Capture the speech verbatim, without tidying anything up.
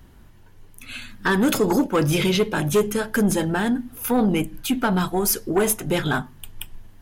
Un autre groupe dirigé par Dieter Kunzelmann fonde les Tupamaros West Berlin.